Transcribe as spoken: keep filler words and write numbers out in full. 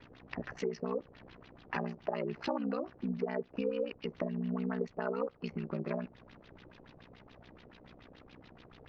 acceso hasta el fondo, ya que está en muy mal estado y se encuentran